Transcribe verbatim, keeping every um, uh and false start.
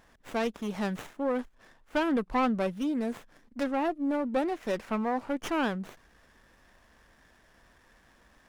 Psyche henceforth, frowned upon by Venus, derived no benefit from all her charms.